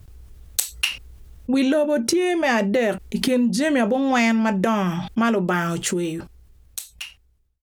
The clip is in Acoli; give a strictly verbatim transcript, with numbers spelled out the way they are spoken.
Wi lobo tye me adek i kin jami abungwen madongo ma Lubanga ocweyo.